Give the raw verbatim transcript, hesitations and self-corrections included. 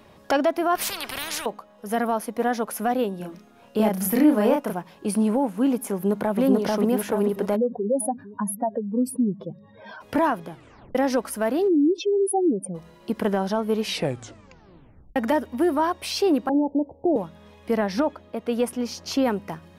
Тогда ты вообще не пирожок. Взорвался пирожок с вареньем. И от взрыва этого из него вылетел в направлении шумевшего неподалеку леса остаток брусники. Правда, пирожок с вареньем ничего не заметил и продолжал верещать. Тогда вы вообще непонятно кто. Пирожок – это если с чем-то.